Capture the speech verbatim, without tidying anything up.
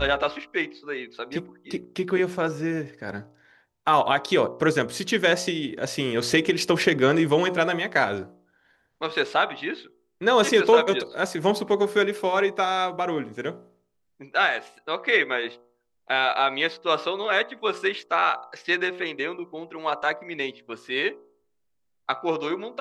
já tá suspeito isso daí, sabia por quê? O que, que, que eu ia fazer, cara? Ah, aqui, ó, por exemplo, se tivesse, assim, eu sei que eles estão chegando e vão entrar na minha casa. Mas você sabe disso? Não, assim, eu tô, eu tô assim, vamos supor que eu fui ali fora e tá barulho, entendeu? Ah, é, ok, mas a, a minha situação não é que você está se defendendo contra um ataque iminente. Você acordou e o mundo